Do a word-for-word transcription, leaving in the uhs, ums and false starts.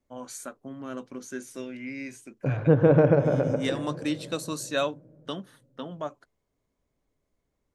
Nossa, como ela processou isso, cara. E é uma crítica social tão, tão bacana.